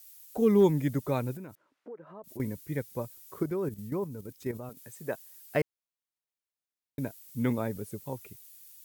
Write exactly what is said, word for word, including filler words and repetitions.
ꯀꯣꯂꯣꯝꯒꯤ ꯗꯨꯀꯥꯟ ꯑꯗꯨꯅ ꯄꯣꯠꯍꯥꯞ ꯑꯣꯏꯅ ꯄꯤꯔꯛꯄ ꯈꯨꯗꯣꯜ ꯌꯣꯝꯅꯕ ꯆꯦꯕꯥꯡ ꯑꯁꯤꯗ ꯑꯩꯅ ꯅꯨꯡꯉꯥꯏꯕꯁꯨ ꯐꯥꯎꯈꯤ꯫